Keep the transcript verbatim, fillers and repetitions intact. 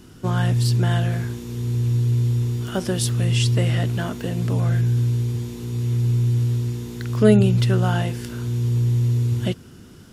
Lives matter. Others wish they had not been born. Clinging to life,